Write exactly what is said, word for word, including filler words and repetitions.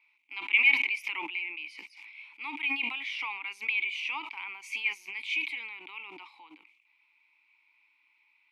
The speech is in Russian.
например, триста рублей в месяц. Но при небольшом размере счета она съест значительную долю дохода.